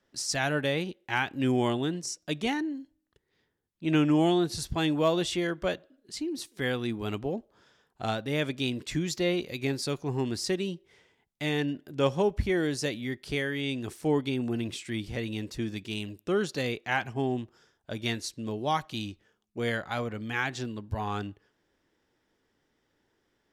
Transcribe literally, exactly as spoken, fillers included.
Saturday at New Orleans. Again, you know, New Orleans is playing well this year, but seems fairly winnable. Uh, they have a game Tuesday against Oklahoma City, and the hope here is that you're carrying a four-game winning streak heading into the game Thursday at home against Milwaukee, where I would imagine LeBron